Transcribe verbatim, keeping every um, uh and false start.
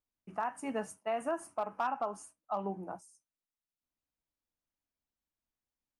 activitats i destreses per part dels alumnes.